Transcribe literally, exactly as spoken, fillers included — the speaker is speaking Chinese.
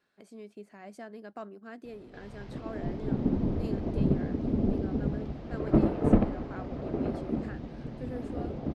感兴趣题材，像那个爆米花电影啊，像超人那种那个电影儿，那个漫威漫威电影系列的话，我也会去看。就是说，